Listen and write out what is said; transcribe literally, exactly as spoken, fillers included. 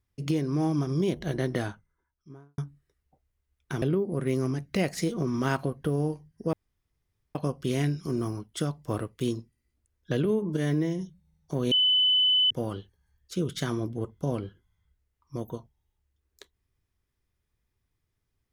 gin mo mamit adada ma alu oringo matek ci omako two woko pien onongo cok poto piny. Lalu bene oilo pol ci ocamo but pol mogo.